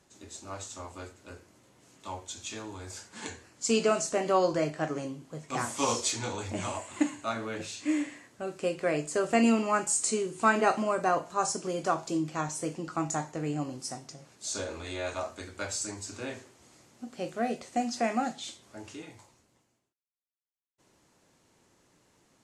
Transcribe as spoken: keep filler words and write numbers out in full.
it's nice to have a, a dog to chill with. So you don't spend all day cuddling with cats? Unfortunately not. I wish. Okay, great. So if anyone wants to find out more about possibly adopting cats, they can contact the Rehoming Centre. Certainly, yeah, that'd be the best thing to do. Okay, great. Thanks very much. Thank you.